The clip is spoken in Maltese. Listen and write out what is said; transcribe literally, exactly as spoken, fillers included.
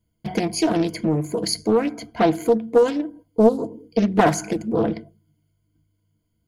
Attenzjoni tmur fuq sport bħal futbol u l-basketball.